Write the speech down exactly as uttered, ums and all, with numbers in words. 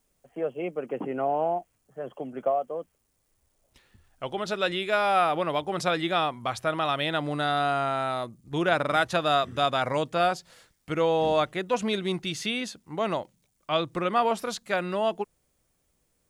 Sí o sí, perquè si no se'ns complicava tot. Heu començat la Lliga... Bueno, vau començar la Lliga bastant malament, amb una dura ratxa de, de derrotes, però aquest dos mil vint-i-sis, bueno, el problema vostre és que no...